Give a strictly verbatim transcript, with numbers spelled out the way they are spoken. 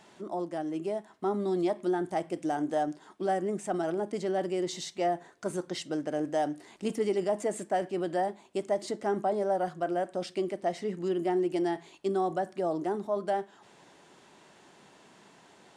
olganligi mamnuniyat bilan ta'kidlandi. Ularning samarali natijalarga erishishga qiziqish bildirildi. Litva delegatsiyasi tarkibida yetakchi kompaniyalar rahbarlari Toshkentga tashrif buyurganligini inobatga olgan holda